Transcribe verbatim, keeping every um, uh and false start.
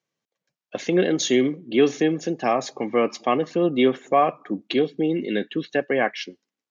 A single enzyme, geosmin synthase, converts farnesyl diphosphate to geosmin in a two-step reaction.